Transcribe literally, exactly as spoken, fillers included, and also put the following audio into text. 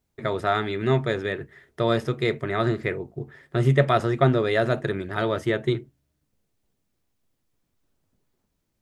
causaba a mí, no, pues ver todo esto que poníamos en Heroku. No sé si te pasó así cuando veías la terminal o así a ti.